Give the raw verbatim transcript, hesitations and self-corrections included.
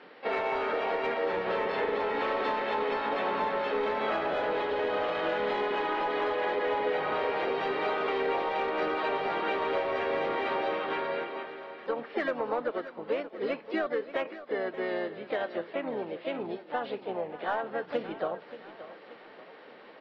Donc c'est le moment de retrouver lecture de textes de littérature féminine et féministe par Jacqueline Grave, présidente